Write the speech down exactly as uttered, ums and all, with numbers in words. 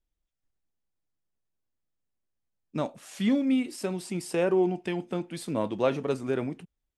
Não, filme, sendo sincero, eu não tenho tanto isso não. A dublagem brasileira é muito.